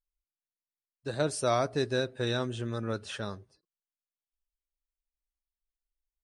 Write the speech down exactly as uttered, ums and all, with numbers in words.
Di her saetê de peyam ji min re dişand.